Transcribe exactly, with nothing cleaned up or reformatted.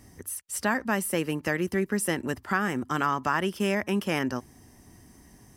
Start by saving thirty-three percent with Prime on all body care and candle.